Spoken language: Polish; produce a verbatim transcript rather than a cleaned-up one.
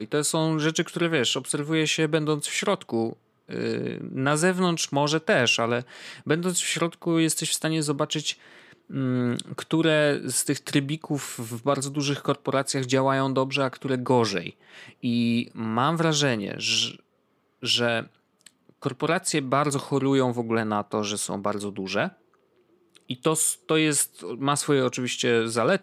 I to są rzeczy, które wiesz, obserwuje się będąc w środku. Na zewnątrz może też, ale będąc w środku jesteś w stanie zobaczyć, które z tych trybików w bardzo dużych korporacjach działają dobrze, a które gorzej. I mam wrażenie, że, że korporacje bardzo chorują w ogóle na to, że są bardzo duże. I to, to jest, ma swoje oczywiście zalety,